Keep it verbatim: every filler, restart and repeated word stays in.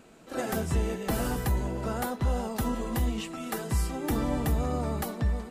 Trazer